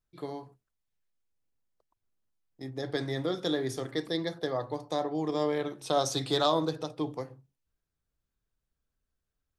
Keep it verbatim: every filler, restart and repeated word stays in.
Co- Y dependiendo del televisor que tengas, te va a costar burda ver, o sea, siquiera dónde estás tú, pues.